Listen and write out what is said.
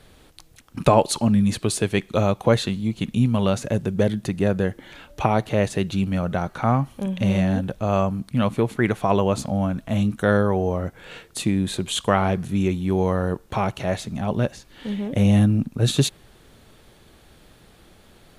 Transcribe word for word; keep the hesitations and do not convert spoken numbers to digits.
thoughts on any specific uh, question, you can email us at the better together podcast at gmail dot com. Mm-hmm. And, um, you know, feel free to follow us on Anchor or to subscribe via your podcasting outlets. Mm-hmm. And let's just